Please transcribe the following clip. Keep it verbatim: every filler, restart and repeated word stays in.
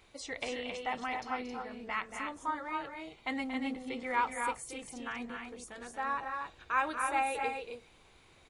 It's your age, that might tell you your maximum heart rate, and then you need to figure out sixty to ninety percent of that. I would say if